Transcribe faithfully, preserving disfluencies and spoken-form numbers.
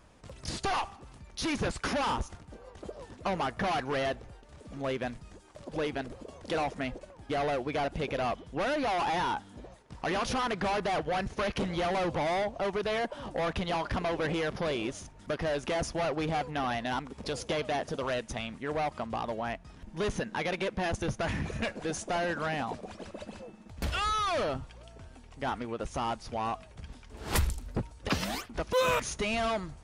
Stop! Jesus Christ! Oh my god, red. I'm leaving. Leaving. Get off me. Yellow, we gotta pick it up. Where are y'all at? Are y'all trying to guard that one frickin' yellow ball over there? Or can y'all come over here, please? Because guess what? We have none, and I just gave that to the red team. You're welcome, by the way. Listen, I gotta get past this third, this third round. Ugh! Got me with a side swap. The f*** stem!